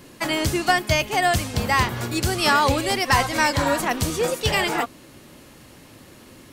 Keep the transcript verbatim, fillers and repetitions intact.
두 번째 캐롤입니다. 이분이요 오늘을 마지막으로 잠시 휴식 기간을 갖